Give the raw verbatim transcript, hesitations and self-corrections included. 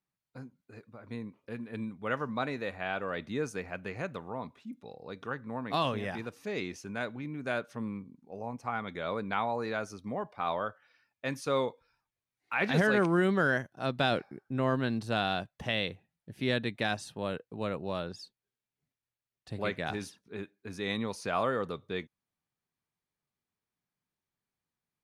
I mean, and, and whatever money they had or ideas they had, they had the wrong people. Like Greg Norman oh, can't yeah. be the face. And that we knew that from a long time ago. And now all he has is more power. And so I just I heard like, a rumor about Norman's uh, pay. If you had to guess what, what it was, take like a guess. His, his annual salary or the big